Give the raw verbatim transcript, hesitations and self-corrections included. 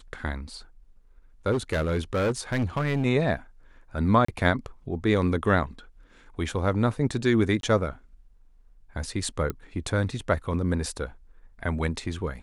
Hans. Those gallows birds hang high in the air, and my camp will be on the ground. We shall have nothing to do with each other. As he spoke, he turned his back on the minister and went his way.